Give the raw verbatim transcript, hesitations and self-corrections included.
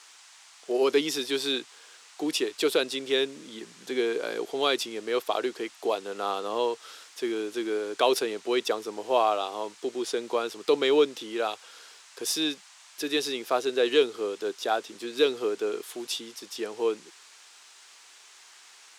我我的意思就是，姑且就算今天也这个呃婚外情也没有法律可以管了啦，然后这个这个高层也不会讲什么话啦，然后步步升官什么都没问题啦。可是这件事情发生在任何的家庭，就是任何的夫妻之间或